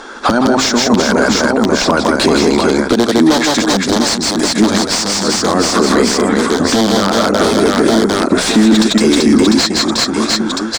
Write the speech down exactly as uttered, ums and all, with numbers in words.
I am more sure, madam, madam, replied the king, but if you wish to convince me that you have some regard for me, do not, I beg, refuse to take you.